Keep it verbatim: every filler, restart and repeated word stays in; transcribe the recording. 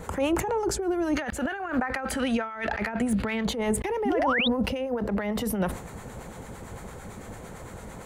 Cream kind of looks really, really good. So then I went back out to the yard. I got these branches. Kind of made like a little bouquet with the branches and the